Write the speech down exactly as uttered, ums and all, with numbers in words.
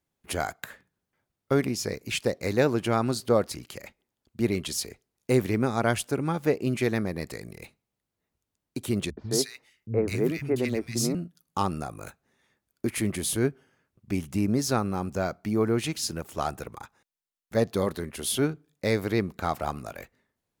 olacak. Öyleyse işte ele alacağımız dört ilke. Birincisi, evrimi araştırma ve inceleme nedeni. İkincisi, evrim, evrim kelimesinin anlamı. Üçüncüsü, bildiğimiz anlamda biyolojik sınıflandırma. Ve dördüncüsü, evrim kavramları.